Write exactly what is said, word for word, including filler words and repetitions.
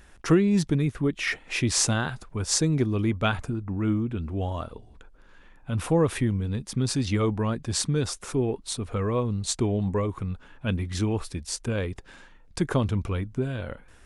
Trees beneath which she sat were singularly battered, rude, and wild, and for a few minutes Missus Yeobright dismissed thoughts of her own storm-broken and exhausted state to contemplate there.